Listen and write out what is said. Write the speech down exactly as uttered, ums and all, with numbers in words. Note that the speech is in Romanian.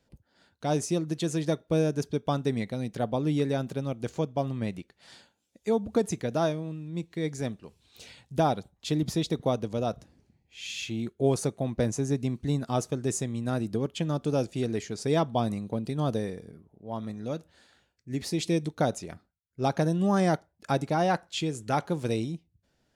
Că zis el, de ce să-și dea cu părerea despre pandemie? Că nu-i treaba lui, el e antrenor de fotbal, nu medic. E o bucățică, da? E un mic exemplu. Dar ce lipsește cu adevărat și o să compenseze din plin astfel de seminarii de orice natură ar fi ele și o să ia bani în continuare oamenilor, lipsește educația, la care nu ai, adică ai acces dacă vrei,